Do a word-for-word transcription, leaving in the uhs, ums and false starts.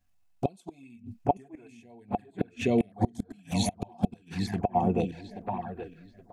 Once we once we show in show in the bar that is the bar that is the bar that is the bar